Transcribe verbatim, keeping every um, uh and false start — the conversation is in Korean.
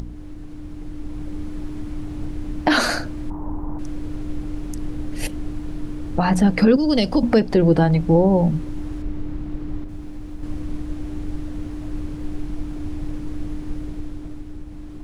맞아. 결국은 에코백 들고 다니고.